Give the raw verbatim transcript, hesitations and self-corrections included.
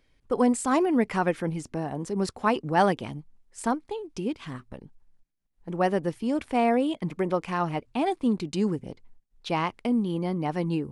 But when Simon recovered from his burns and was quite well again, something did happen. And whether the field fairy and Brindle Cow had anything to do with it, Jack and Nina never knew.